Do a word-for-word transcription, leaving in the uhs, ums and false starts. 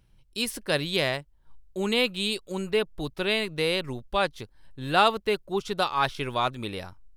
इस करियै, उ'नें गी उं'दे पुत्तरें दे रूपा च लव ते कुश दा आशीर्वाद मिलेआ।